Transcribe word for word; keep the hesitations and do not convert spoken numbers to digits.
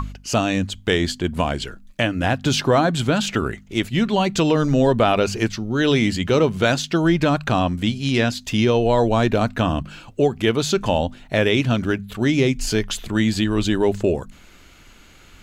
science-based advisor. And that describes Vestory. If you'd like to learn more about us, it's really easy. Go to vestory dot com, V E S T O R Y dot com, or give us a call at eight hundred, three eight six, three zero zero four.